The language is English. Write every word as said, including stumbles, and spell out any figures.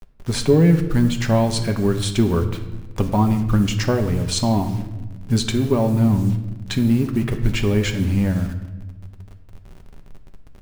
The story of Prince Charles Edward Stuart, the Bonnie Prince Charlie of song, is too well known to need recapitulation here.